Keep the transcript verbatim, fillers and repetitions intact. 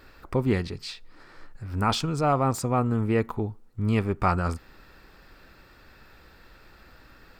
powiedzieć. W naszym zaawansowanym wieku nie wypada.